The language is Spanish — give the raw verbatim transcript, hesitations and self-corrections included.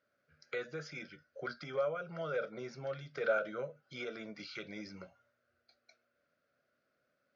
Es decir, cultivaba el modernismo literario y el indigenismo.